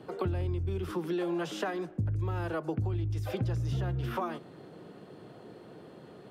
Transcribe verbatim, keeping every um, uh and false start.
Akola ni beautiful vile una shine. Admirable qualities, features, they shall define.